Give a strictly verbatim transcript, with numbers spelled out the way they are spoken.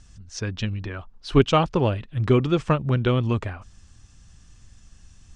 said Jimmie Dale. "Switch off the light and go to the front window and look out."